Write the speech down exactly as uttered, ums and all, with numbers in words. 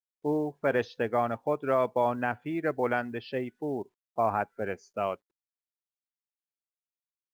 او فرشتگان خود را با نفیر بلند شیپور خواهد فرستاد.